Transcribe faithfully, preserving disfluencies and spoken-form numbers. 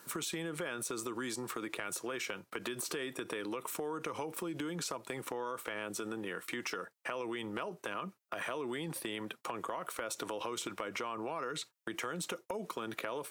unforeseen events as the reason for the cancellation, but did state that they look forward to hopefully doing something for our fans in the near future. Halloween Meltdown, a Halloween-themed punk rock festival hosted by John Waters, returns to Oakland, California